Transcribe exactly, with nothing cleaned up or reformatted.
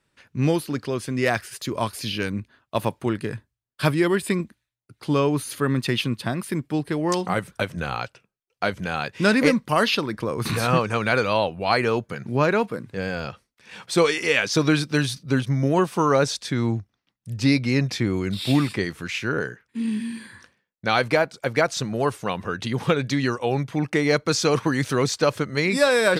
mostly close in the access to oxygen of a pulque. Have you ever seen closed fermentation tanks in pulque world? I've I've not. I've not. Not even it, partially closed. No, no, not at all. Wide open. Wide open. Yeah. So yeah, so there's there's there's more for us to dig into in pulque for sure. Now I've got I've got some more from her. Do you want to do your own pulque episode where you throw stuff at me? Yeah, yeah,